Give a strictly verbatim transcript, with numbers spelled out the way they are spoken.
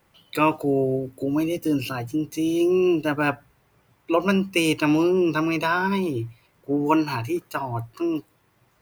ก็กู กูไม่ได้ตื่นสายจริง ๆ แต่แบบรถมันติดอะมึง ทำไงได้ กูวนหาที่จอดตั้ง